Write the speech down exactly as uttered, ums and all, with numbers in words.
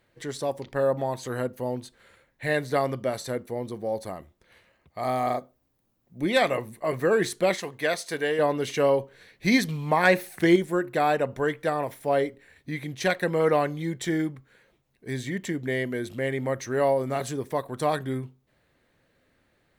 Get yourself a pair of Monster headphones. Hands down the best headphones of all time. Uh, we had a, a very special guest today on the show. He's my favorite guy to break down a fight. You can check him out on YouTube. His YouTube name is Manny Montreal, and that's who the fuck we're talking to.